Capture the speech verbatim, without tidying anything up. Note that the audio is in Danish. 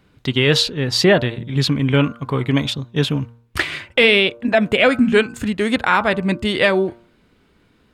D G S øh, ser det ligesom en løn at gå i gymnasiet, S U'en? Øh, jamen, det er jo ikke en løn, fordi det er jo ikke et arbejde, men det er jo